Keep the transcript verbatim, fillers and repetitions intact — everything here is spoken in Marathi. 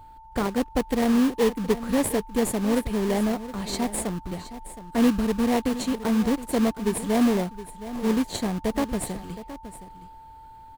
कागदपत्रांनी एक दुःखद सत्य समोर ठेवल्यानं आशाच संपल्या आणि भरभराटीची अंधुक चमक विझल्यामुळं खोलीत शांतता पसरली.